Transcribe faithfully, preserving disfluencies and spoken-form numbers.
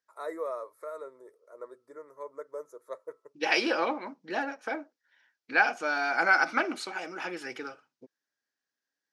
ايوه فعلا، انا مديله ان هو بلاك بانثر فعلا. دي حقيقه اه لا لا فعلا. لا فانا اتمنى بصراحه يعملوا حاجه زي كده.